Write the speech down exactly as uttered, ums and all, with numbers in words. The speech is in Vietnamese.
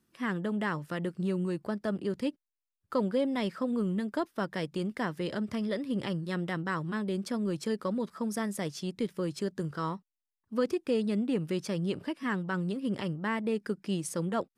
hàng đông đảo và được nhiều người quan tâm yêu thích. Cổng game này không ngừng nâng cấp và cải tiến cả về âm thanh lẫn hình ảnh nhằm đảm bảo mang đến cho người chơi có một không gian giải trí tuyệt vời chưa từng có. Với thiết kế nhấn điểm về trải nghiệm khách hàng bằng những hình ảnh ba D cực kỳ sống động,